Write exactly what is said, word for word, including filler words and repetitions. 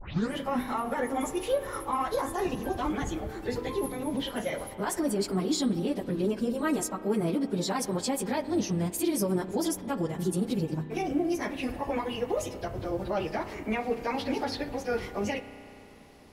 В горы Коломосквичи и оставили его там на зиму. То есть вот такие вот у него бывшие хозяева. Ласковая девочка Мариша млеет от проявления к ней внимания. Спокойная, любит полежать, помурчать, играет, но не шумная. Стерилизована. Возраст до года. В еде непривередлива. Я ну, не знаю причину, по какой могли ее бросить вот так вот во дворе, да? Вот, потому что мне кажется, что их просто взяли...